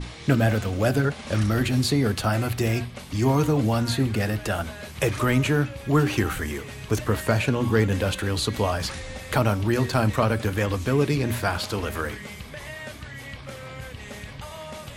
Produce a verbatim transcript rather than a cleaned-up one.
No matter the weather, emergency, or time of day, you're the ones who get it done. At Grainger, we're here for you with professional-grade industrial supplies. Count on real-time product availability and fast delivery.